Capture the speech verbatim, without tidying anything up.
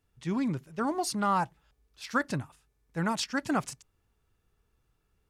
doing the, they're almost not strict enough. They're not strict enough to